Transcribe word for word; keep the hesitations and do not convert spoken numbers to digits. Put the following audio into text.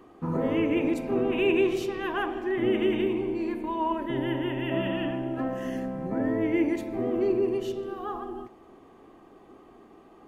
Wait patiently for him. Wait patiently.